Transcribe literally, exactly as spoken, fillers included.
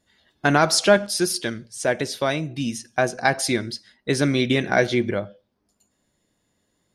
An abstract system satisfying these as axioms is a median algebra.